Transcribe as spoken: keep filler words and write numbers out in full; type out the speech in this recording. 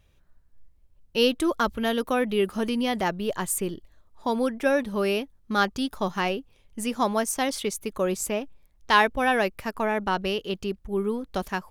এইটো আপোনালোকৰ দীৰ্ঘদিনীয়া দাবী আছিল, সমুদ্ৰৰ ঢৌৱে মাটি খহাই যি সমস্যাৰ সৃষ্টি কৰিছে তাৰ পৰা ৰক্ষা কৰাৰ বাবে এটি পুৰু তথা